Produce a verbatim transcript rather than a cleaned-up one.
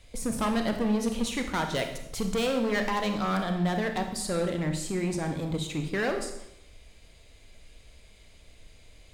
This installment of the Music History Project. Today we are adding on another episode in our series on industry heroes.